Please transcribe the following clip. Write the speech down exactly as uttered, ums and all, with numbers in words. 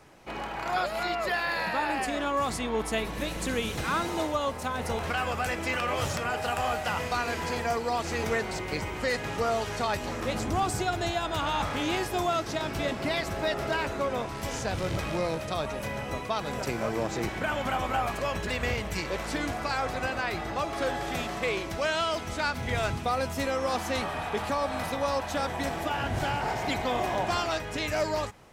Valentino Rossi will take victory and the world title. Bravo Valentino Rossi un'altra volta. Valentino Rossi wins his fifth world title. It's Rossi on the Yamaha. He is the world champion. Che spettacolo! Seven world titles for Valentino Rossi. Bravo, bravo, bravo. Complimenti. The two thousand eight MotoGP world champion. Valentino Rossi becomes the world champion. Fantastico! Valentino Rossi.